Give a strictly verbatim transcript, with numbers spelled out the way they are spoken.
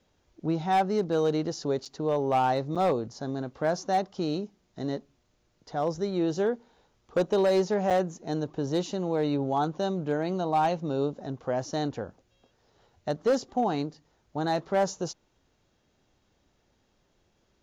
we have the ability to switch to a live mode. So I'm going to press that key, and it tells the user, put the laser heads in the position where you want them during the live move and press enter. At this point, when I press the